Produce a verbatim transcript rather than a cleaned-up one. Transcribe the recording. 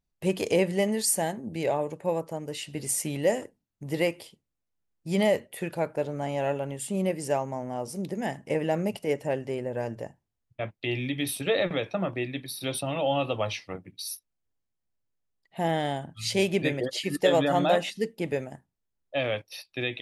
Peki evlenirsen bir Avrupa vatandaşı birisiyle direkt yine Türk haklarından yararlanıyorsun. Yine vize alman lazım, değil mi? Evlenmek de yeterli değil herhalde. Ya belli bir süre evet ama belli bir süre sonra ona da başvurabilirsin. Ha, şey gibi Direkt mi? Çifte evlenir evlenmez vatandaşlık gibi mi? evet direkt